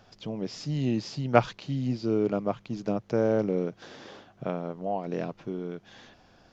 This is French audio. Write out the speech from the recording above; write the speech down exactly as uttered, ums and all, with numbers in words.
Mais si, si marquise, euh, la marquise d'un tel, euh, euh, bon, elle est un peu.